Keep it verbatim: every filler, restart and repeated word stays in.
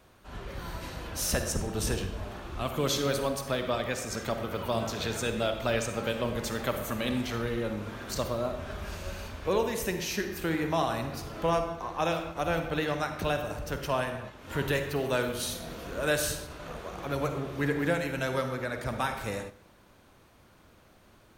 sensible decision. And of course you always want to play, but I guess there's a couple of advantages in that players have a bit longer to recover from injury and stuff like that. Well, all these things shoot through your mind, but I, I don't I don't believe I'm that clever to try and predict all those. There's, I mean, we, we, we don't even know when we're going to come back here.